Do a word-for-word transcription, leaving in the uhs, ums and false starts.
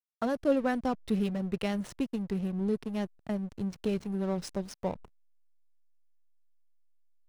Anatole went up to him and began speaking to him, looking at and indicating the Rostóvs both.